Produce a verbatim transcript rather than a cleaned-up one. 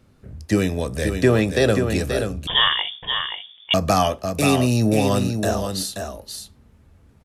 doing what they're doing. doing. What they're they don't doing. give they a don't about, about anyone, anyone else. else.